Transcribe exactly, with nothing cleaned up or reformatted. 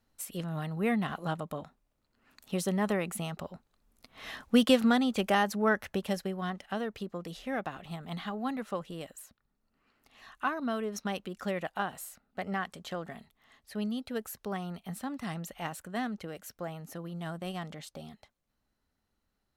even when we're not lovable. Here's another example. We give money to God's work because we want other people to hear about Him and how wonderful He is. Our motives might be clear to us, but not to children, so we need to explain and sometimes ask them to explain so we know they understand.